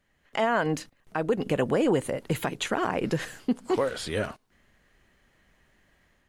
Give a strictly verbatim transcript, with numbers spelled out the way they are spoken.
And I wouldn't get away with it if I tried. Of course, yeah.